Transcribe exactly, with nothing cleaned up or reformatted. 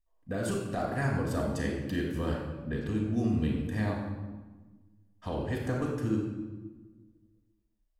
đã giúp tạo ra một dòng chảy tuyệt vời để tôi buông mình theo. Hầu hết các bức thư